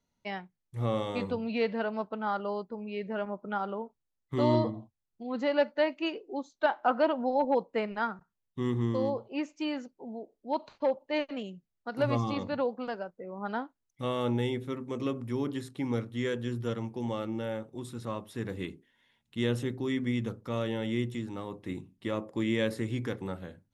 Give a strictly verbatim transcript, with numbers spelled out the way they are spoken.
हैं कि हाँ। तुम ये धर्म अपना लो, तुम ये धर्म अपना लो। तो हम्म। मुझे लगता है कि उस टा- अगर वो होते ना, हम्म। हम्म। तो इस चीज वो, वो थोपते नहीं, मतलब इस चीज पे हाँ। रोक लगाते हो, है ना। हाँ नहीं, फिर मतलब जो जिसकी मर्जी है, जिस धर्म को मानना है उस हिसाब से रहे, कि ऐसे कोई भी धक्का या ये चीज ना होती कि आपको ये ऐसे ही करना है।